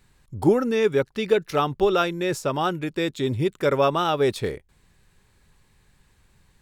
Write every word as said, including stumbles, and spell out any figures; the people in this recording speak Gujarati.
ગુણને વ્યક્તિગત ટ્રામ્પોલાઈનને સમાન રીતે ચિહ્નિત કરવામાં આવે છે.